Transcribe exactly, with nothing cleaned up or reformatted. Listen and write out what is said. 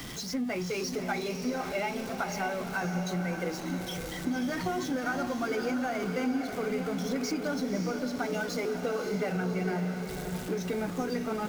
sesenta y seis que falleció el año pasado a los ochenta y tres años. Nos deja su legado como leyenda del tenis porque con sus éxitos el deporte español se hizo internacional. Los que mejor le conocen